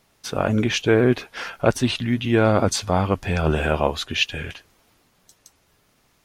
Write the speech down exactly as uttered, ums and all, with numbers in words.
eingestellt, hat sich Lydia als wahre Perle herausgestellt.